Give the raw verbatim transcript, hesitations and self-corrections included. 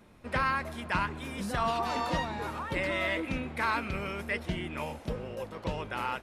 ガキ大将天下無敵の男だ